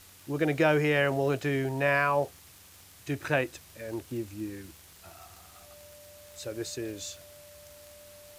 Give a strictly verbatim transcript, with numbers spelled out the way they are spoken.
we're going to go here and we'll do now duplicate and give you, uh, so this is